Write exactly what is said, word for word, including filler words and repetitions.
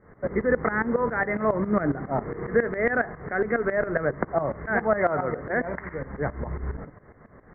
ഇതൊരു പ്രാങ്കോ കാര്യങ്ങളോ ഒന്നുമല്ല, ഇത് വേറെ കളികൾ വേറെ ലെവൽ.